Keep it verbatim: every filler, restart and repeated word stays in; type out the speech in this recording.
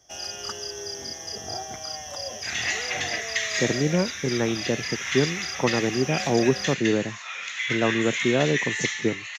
Termina en la intersección con Avenida Augusto Rivera, en la Universidad de Concepción.